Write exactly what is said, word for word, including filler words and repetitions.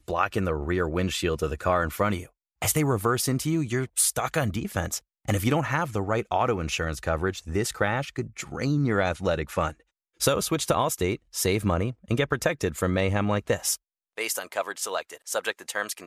blocking the rear windshield of the car in front of you. As they reverse into you, you're stuck on defense. And if you don't have the right auto insurance coverage, this crash could drain your athletic fund. So switch to Allstate, save money, and get protected from mayhem like this. Based on coverage selected, subject to terms, conditions.